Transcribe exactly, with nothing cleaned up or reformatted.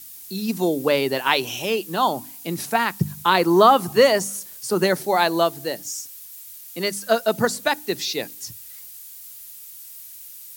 evil way that I hate. No, in fact, I love this, so therefore I love this. And it's a, a perspective shift.